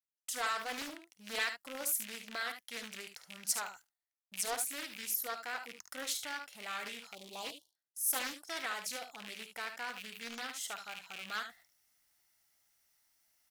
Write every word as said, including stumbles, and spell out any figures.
travelling lacrosse लिगमा केन्द्रित हुन्छ, जसले विश्वका उत्कृष्ट खेलाडीहरूलाई संयुक्त राज्य अमेरिकाका विभिन्न शहरहरूमा